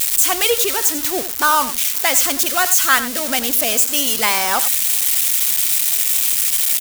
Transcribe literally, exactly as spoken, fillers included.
ฉันไม่ได้คิดว่าฉันถูกต้องแต่ฉันคิดว่าฉันดูแมนิเฟสต์ดีแล้ว